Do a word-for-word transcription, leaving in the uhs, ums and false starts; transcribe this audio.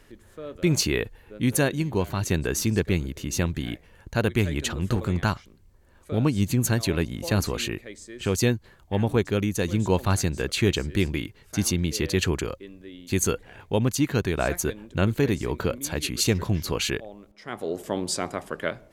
并且与在英国发现的新的变异体相比，它的变异程度更大。我们已经采取了以下措施：首先，我们会隔离在英国发现的确诊病例及其密切接触者；其次，我们即刻对来自南非的游客采取限控措施。